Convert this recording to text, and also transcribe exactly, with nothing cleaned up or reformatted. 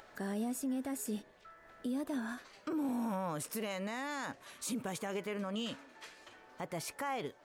怪しげだし嫌だわ。もう失礼ね。心配してあげてるのに。私帰る。